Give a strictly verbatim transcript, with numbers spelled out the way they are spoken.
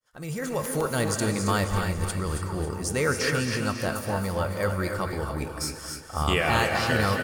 I mean, here's what Fortnite is doing, in my opinion, that's really cool, is they are changing up that formula every couple of weeks. Um, yeah. At, you know,